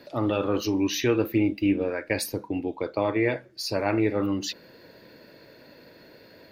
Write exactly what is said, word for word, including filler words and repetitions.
En la resolució definitiva d'aquesta convocatòria seran irrenunciables.